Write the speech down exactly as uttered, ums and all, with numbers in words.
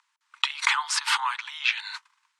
Decalcified lesion.